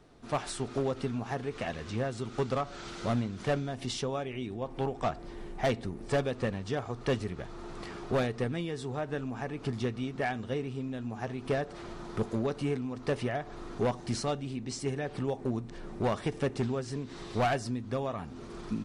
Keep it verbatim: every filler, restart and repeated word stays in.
فحص قوة المحرك على جهاز القدرة ومن ثم في الشوارع والطرقات، حيث ثبت نجاح التجربة. ويتميز هذا المحرك الجديد عن غيره من المحركات بقوته المرتفعة واقتصاده باستهلاك الوقود وخفة الوزن وعزم الدوران.